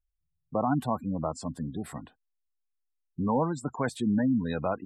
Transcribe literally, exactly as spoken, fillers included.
But I'm talking about something different. Nor is the question mainly about